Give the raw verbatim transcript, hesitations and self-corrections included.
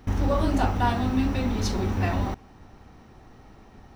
กูก็เพิ่งจับได้ว่าไม่ไม่มีชีวิตแล้ว